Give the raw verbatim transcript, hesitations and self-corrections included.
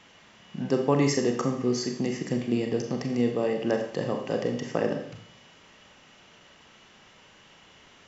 The bodies had decomposed significantly and there was nothing nearby left to help to identify them.